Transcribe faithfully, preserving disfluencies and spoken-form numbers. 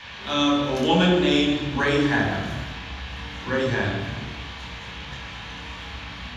Uh, a woman named Rahab. Rahab.